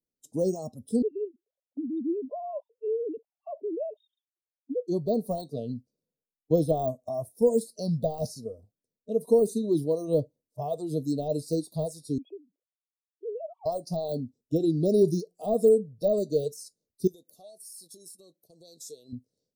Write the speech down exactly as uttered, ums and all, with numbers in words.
great opportunity. You know, Ben Franklin was our, our first ambassador. And of course, he was one of the fathers of the United States Constitution. Hard time getting many of the other delegates to the Constitutional Convention